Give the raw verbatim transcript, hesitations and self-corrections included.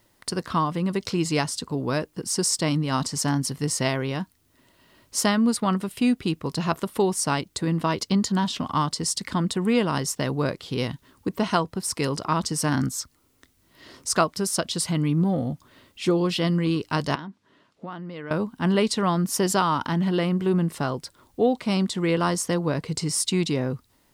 to the carving of ecclesiastical work that sustained the artisans of this area, Sem was one of a few people to have the foresight to invite international artists to come to realise their work here with the help of skilled artisans. Sculptors such as Henry Moore, Georges-Henri Adam, Juan Miro, and later on César and Helene Blumenfeld all came to realise their work at his studio.